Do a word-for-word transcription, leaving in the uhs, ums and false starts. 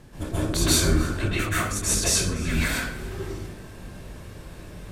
So, so relief.